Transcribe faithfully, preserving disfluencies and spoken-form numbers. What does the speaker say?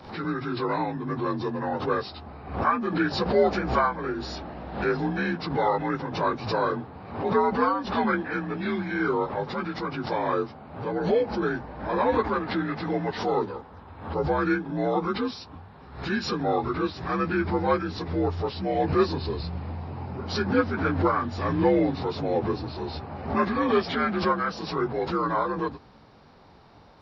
communities around the Midlands and the Northwest, and indeed supporting families uh, who need to borrow money from time to time. But there are plans coming in the new year of twenty twenty-five that will hopefully allow the credit union to go much further, providing mortgages, decent mortgages, and indeed providing support for small businesses, significant grants and loans for small businesses. Now, to do this, changes are necessary both here in Ireland and